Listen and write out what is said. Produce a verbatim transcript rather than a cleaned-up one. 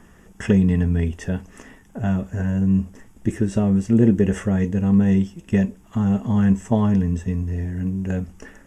cleaning a meter, uh, um, because I was a little bit afraid that I may get uh, iron filings in there, and uh,